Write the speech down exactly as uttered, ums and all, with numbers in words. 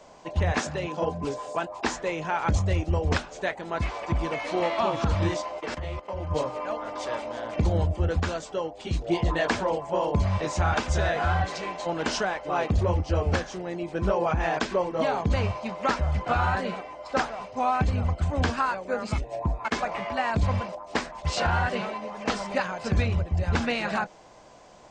The cat stay hopeless. My stay high, I stay lower. Stacking my to get a four post. Uh, this shit ain't over. Going for the gusto, keep getting that Provo. It's high tech on the track like Flojo. Bet you ain't even know I had flow though. Yo, make you rock your body, start the party. My crew hot, feel this I like a blast from a shoddy. It's got to be the man hot.